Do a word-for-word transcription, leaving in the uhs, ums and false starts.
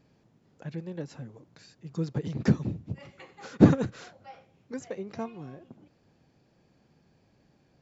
I don't think that's how it works. It goes by income. Goes by income what?